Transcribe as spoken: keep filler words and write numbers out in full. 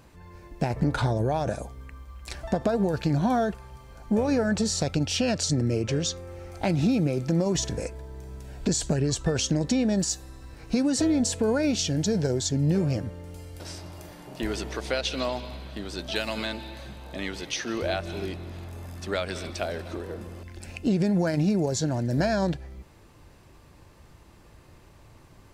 back in Colorado. But by working hard, Roy earned his second chance in the majors, and he made the most of it. Despite his personal demons, he was an inspiration to those who knew him. He was a professional, he was a gentleman, and he was a true athlete throughout his entire career. Even when he wasn't on the mound,